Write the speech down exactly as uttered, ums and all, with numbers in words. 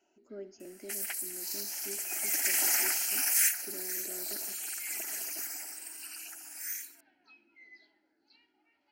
uko ugendera ku mugozi wifashisha ikirangara